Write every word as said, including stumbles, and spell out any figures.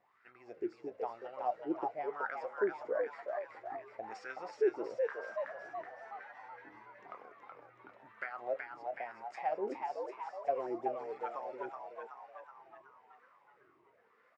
It means that they swooped on going out with the hammer as a free strike. And this is a scissor. Battle and tattle as I did with all the